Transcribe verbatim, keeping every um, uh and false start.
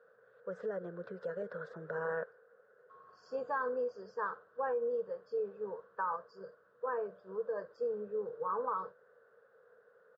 我是来年木头家给头上班。西藏历史上外力的介入导致外族的进入往往